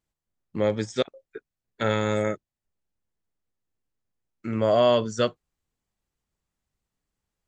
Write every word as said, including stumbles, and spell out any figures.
ما بالظبط. آه ما اه بالظبط.